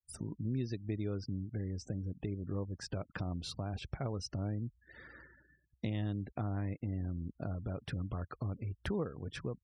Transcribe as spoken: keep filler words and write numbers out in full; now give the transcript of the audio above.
some music videos and various things at davidrovics.com slash Palestine. And I am uh, about to embark on a tour, which will